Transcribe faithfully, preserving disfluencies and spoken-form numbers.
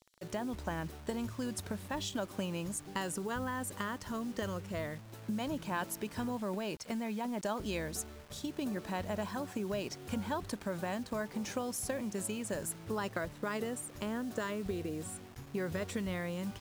A dental plan that includes professional cleanings as well as at-home dental care. Many cats become overweight in their young adult years. Keeping your pet at a healthy weight can help to prevent or control certain diseases like arthritis and diabetes. Your veterinarian